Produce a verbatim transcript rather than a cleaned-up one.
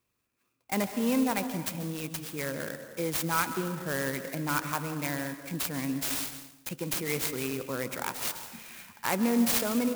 And a theme that I continue to hear is not being heard and not having their concerns taken seriously or addressed. I've known so many